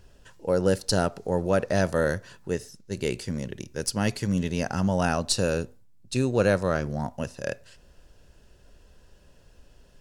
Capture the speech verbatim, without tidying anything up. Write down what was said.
or lift up or whatever with the gay community. That's my community. I'm allowed to do whatever I want with it.